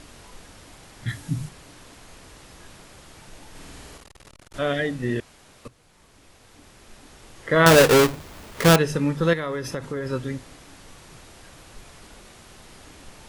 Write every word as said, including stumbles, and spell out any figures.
Ai, Deus. Cara, eu. Cara, isso é muito legal, essa coisa do